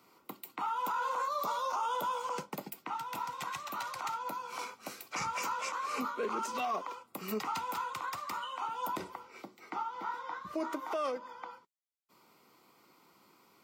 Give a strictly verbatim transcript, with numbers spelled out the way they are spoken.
Baby, stop. What the fuck?